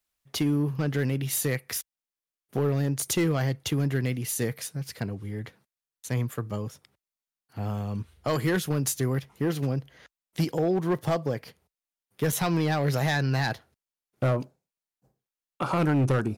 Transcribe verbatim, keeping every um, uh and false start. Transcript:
two hundred eighty-six. Borderlands two, I had two hundred eighty-six. That's kind of weird. Same for both. Um, oh, here's one, Stuart. Here's one. The Old Republic. Guess how many hours I had in that? Um, one hundred thirty.